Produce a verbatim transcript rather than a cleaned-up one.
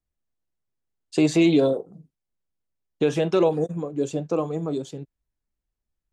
Sí, sí, yo, yo siento lo mismo, yo siento lo mismo, yo siento.